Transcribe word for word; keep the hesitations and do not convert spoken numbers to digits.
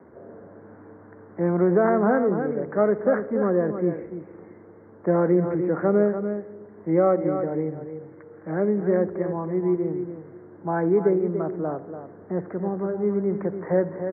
امروزه هم همینجوره. کار سختی ما در پیش داریم، پیش و خم زیادی داریم. به همین جهت که ما میبینیم مایه این مطلب است که ما میبینیم که طب